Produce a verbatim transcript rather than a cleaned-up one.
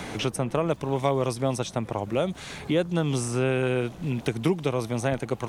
Także centrale próbowały rozwiązać ten problem. Jednym z tych dróg do rozwiązania tego